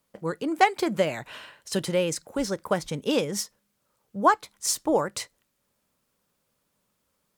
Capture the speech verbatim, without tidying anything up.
were invented there. So today's Quizlet question is, what sport